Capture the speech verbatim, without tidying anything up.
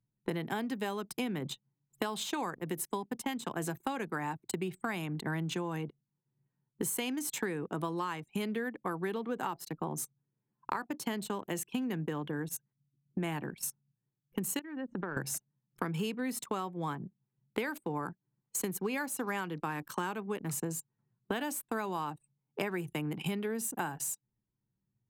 that an undeveloped image fell short of its full potential as a photograph to be framed or enjoyed. The same is true of a life hindered or riddled with obstacles. Our potential as kingdom builders matters. Consider this verse from Hebrews twelve one. Therefore, since we are surrounded by a cloud of witnesses, let us throw off everything that hinders us